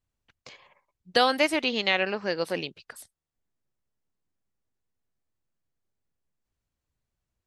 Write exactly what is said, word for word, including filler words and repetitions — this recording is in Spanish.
¿Dónde se originaron los Juegos Olímpicos?